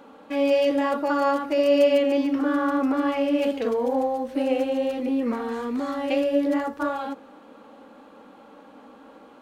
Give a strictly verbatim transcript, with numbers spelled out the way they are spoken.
Elava veni mama e do veni mama elava.